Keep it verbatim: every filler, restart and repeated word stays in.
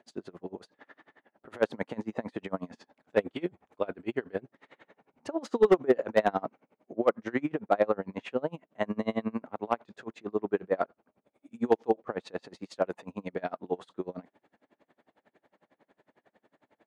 It's a divorce. Professor Mackenzie, thanks for joining us. Thank you. Glad to be here, Ben. Tell us a little bit about what drew you to Baylor initially, and then I'd like to talk to you a little bit about your thought process as you started thinking about law school.